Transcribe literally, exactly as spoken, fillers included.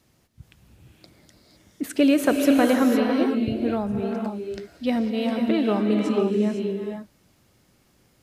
इसके लिए सबसे पहले हम लेंगे रॉ मिल्क। ये हमने यहाँ पे रॉ मिल्क ले लिया।